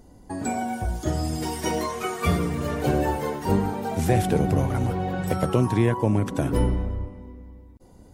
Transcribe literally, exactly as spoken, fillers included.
Δεύτερο πρόγραμμα εκατόν τρία κόμμα επτά.